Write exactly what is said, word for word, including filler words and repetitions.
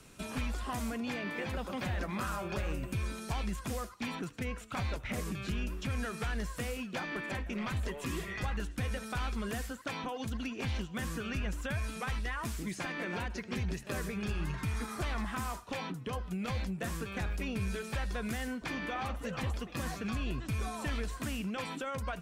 Peace, harmony, and good love comes out of my way. All these poor fees, cause pigs cost up heavy G. Turn around and say, y'all protecting my city, while there's pedophiles, molesters, supposedly issues mentally. And sir, right now, you psychologically disturbing me. You claim how coke, dope, nope, that's the caffeine. There's seven men, two dogs, it's just to question me. Seriously, no sir, I